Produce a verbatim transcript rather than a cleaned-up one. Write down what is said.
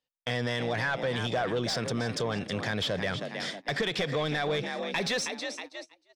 And then what happened, he got really sentimental and, and kind of shut down. I could have kept going that way. I just, I just, I just, I just